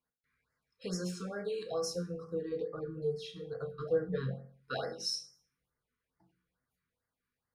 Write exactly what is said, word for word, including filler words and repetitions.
His authority also included ordination of other rabbis.